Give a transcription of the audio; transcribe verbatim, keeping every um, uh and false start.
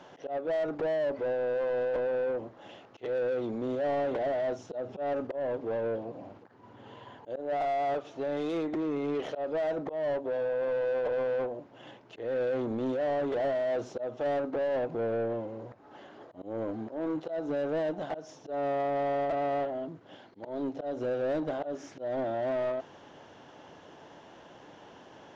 سفر بابا کی میآید سفر بابا رفته ای بی خبر بابا کی میآید سفر بابا منتظرت هستم منتظرت هستم